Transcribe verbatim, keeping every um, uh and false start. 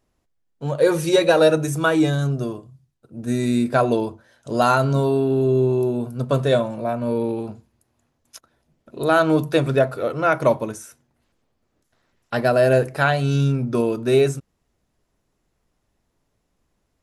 Um- Eu vi a galera desmaiando de calor lá no, no Panteão, lá no, lá no templo de Ac- na Acrópolis. A galera caindo,